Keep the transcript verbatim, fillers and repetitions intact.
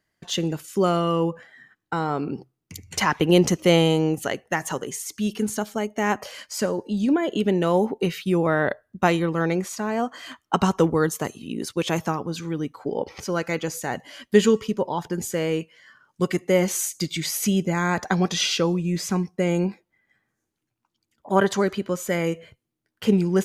watching the flow, um, tapping into things, like that's how they speak and stuff like that. So you might even know if you're, by your learning style, about the words that you use, which I thought was really cool. So like I just said, visual people often say, look at this. Did you see that? I want to show you something. Auditory people say, can you listen